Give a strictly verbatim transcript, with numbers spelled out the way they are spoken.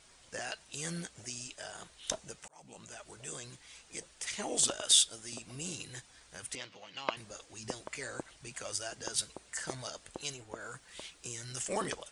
that in the uh, the problem that we're doing, it tells us the mean of ten point nine, but we don't care because that doesn't come up anywhere in the formula.